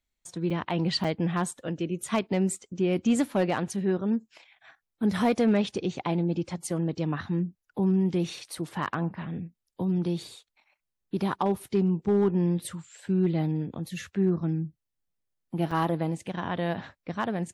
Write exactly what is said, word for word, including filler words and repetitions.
dass du wieder eingeschaltet hast und dir die Zeit nimmst, dir diese Folge anzuhören. Und heute möchte ich eine Meditation mit dir machen, um dich zu verankern, um dich wieder auf dem Boden zu fühlen und zu spüren. Gerade wenn es gerade, gerade wenn es